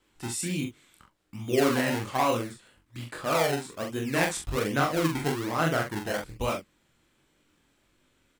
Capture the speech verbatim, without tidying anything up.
to see more Landon Collins because of the next play. Not only because of the linebacker depth, but